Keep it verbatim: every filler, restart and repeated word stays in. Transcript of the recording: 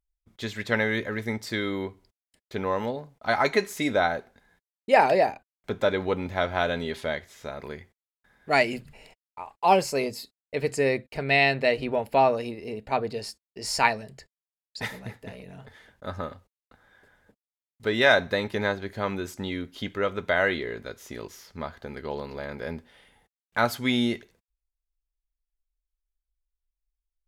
just return every, everything to to normal. I, I could see that. Yeah, yeah. But that it wouldn't have had any effect, sadly. Right. Honestly, it's if it's a command that he won't follow, he, he probably just is silent. Something like that, you know? Uh-huh. But yeah, Denkin has become this new keeper of the barrier that seals Macht in the Golden Land. And as we